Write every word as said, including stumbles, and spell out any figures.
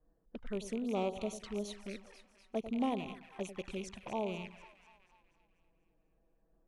The person loved us to his hurt, like men, as the taste of olive.